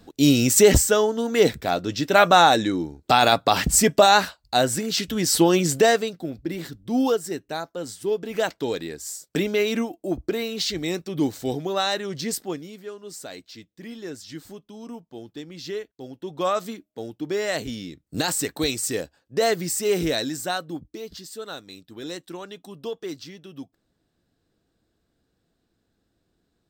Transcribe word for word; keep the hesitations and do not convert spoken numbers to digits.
e inserção no mercado de trabalho. Para participar, as instituições devem cumprir duas etapas obrigatórias. Primeiro, o preenchimento do formulário disponível no site trilhas de futuro ponto m g ponto gov ponto b r. Na sequência, deve ser realizado o peticionamento eletrônico do pedido do